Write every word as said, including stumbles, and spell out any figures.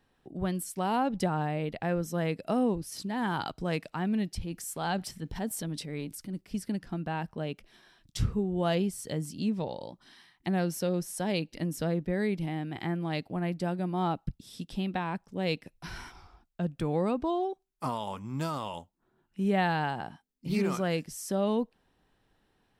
when Slab died, I was like, oh, snap. Like, I'm going to take Slab to the pet cemetery. It's gonna, he's going to come back like twice as evil. And I was so psyched. And so I buried him. And like, when I dug him up, he came back like adorable. Oh, no. Yeah. He you was like so